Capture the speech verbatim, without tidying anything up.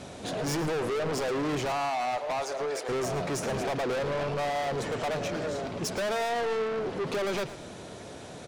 desenvolvemos aí já há quase dois meses no que estamos trabalhando na, nos preparativos. Espera o, o que ela já